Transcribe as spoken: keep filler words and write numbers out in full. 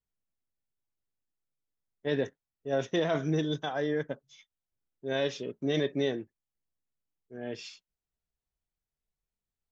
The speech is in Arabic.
ايه ده؟ يا يا ابن اللعيبة. ماشي، اتنين اتنين. ماشي.